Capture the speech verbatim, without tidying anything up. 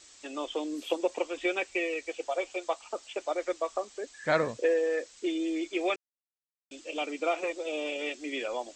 No, son, son dos profesiones que, que se parecen bastante, se parecen bastante. Claro. Eh, y, y bueno, el arbitraje es, es mi vida, vamos.